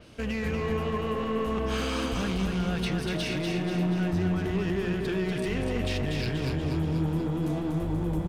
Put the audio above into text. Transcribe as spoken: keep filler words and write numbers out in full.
А иначе зачем на земле ты вечный живу?